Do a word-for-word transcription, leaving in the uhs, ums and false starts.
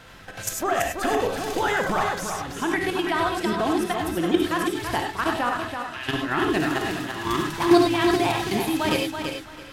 Fred Total Player Price. one hundred fifty dollars in bonus bets when new customers bet five dollars. And we're on going to bet on. Download the app today and see what it is.